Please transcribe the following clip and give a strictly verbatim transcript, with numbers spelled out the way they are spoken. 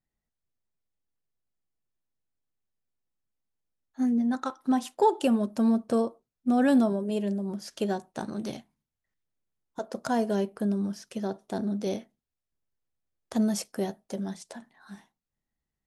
なんで、なんか、まあ、飛行機もともと乗るのも見るのも好きだったので、あと海外行くのも好きだったので、楽しくやってましたね。はい。